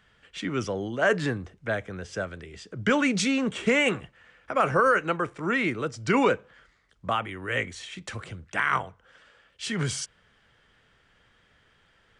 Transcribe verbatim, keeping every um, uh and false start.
She was a legend back in the seventies. Billie Jean King. How about her at number three? Let's do it. Bobby Riggs. She took him down. She was...